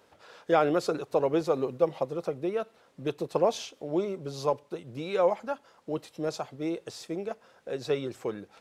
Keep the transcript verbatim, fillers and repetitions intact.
يعني مثلا الترابيزه اللي قدام حضرتك ديت بتترش وبالظبط دقيقه واحده وتتمسح بالاسفنجه زي الفل.